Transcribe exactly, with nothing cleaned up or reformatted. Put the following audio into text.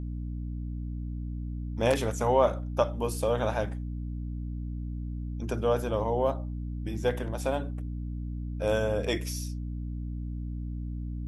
ماشي بس هو، طب بص اقول لك على حاجه. انت دلوقتي لو هو بيذاكر مثلا آه اكس،